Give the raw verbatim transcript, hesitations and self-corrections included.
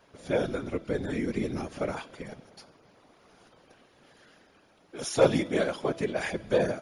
فعلا ربنا يرينا فرح قيامته. الصليب يا اخوتي الاحباء